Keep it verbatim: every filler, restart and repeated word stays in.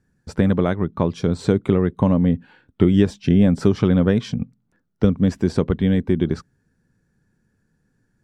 sustainable agriculture, circular economy, to E S G and social innovation. Don't miss this opportunity to discuss